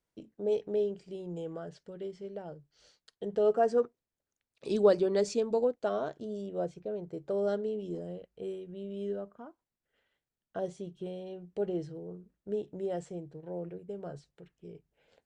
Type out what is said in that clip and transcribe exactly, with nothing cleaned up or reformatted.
me, me incliné más por ese lado. En todo caso, igual yo nací en Bogotá y básicamente toda mi vida he, he vivido acá, así que por eso mi, mi acento rolo y demás, porque